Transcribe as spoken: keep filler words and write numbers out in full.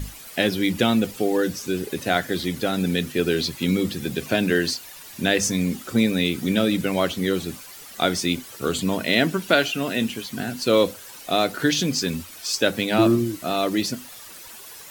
as we've done the forwards, the attackers, we've done the midfielders, if you move to the defenders nice and cleanly, we know you've been watching the Euros with obviously personal and professional interest, Matt. So uh, Christensen stepping up uh, recently.